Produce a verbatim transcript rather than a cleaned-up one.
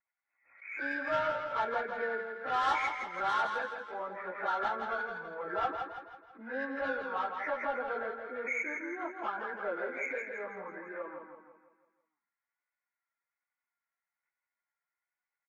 இவர் அல்லது cross rapid போன்ற தளங்கள் மூலம் நீங்கள் மற்றவர்களுக்கு சிறிய பணிகளை செய்ய முடியும்.